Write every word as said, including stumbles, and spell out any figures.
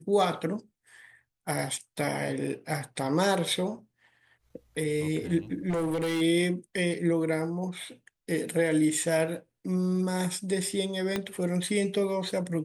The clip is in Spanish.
cuatro hasta, el, hasta marzo, eh, Ok. logré, eh, logramos eh, realizar más de cien eventos, fueron ciento doce aproximadamente.